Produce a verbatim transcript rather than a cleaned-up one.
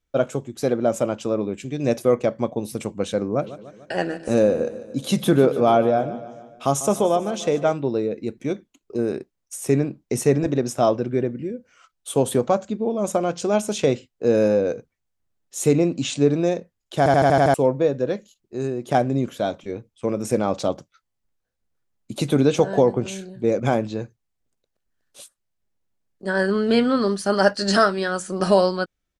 olarak çok yükselebilen sanatçılar oluyor. Çünkü network yapma konusunda çok başarılılar. Evet. Ee, iki türü var yani. Hassas olanlar şeyden dolayı yapıyor. Ee, senin eserini bile bir saldırı görebiliyor. Sosyopat gibi olan sanatçılarsa şey e, senin işlerini kendini sorbe ederek e, kendini yükseltiyor. Sonra da seni alçaltıp. İki türü de çok Aynen korkunç öyle. be- bence. Yani memnunum sanatçı camiasında olmak.